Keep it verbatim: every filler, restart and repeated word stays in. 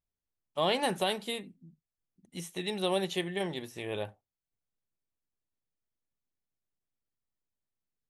Aynen, sanki istediğim zaman içebiliyorum gibi sigara.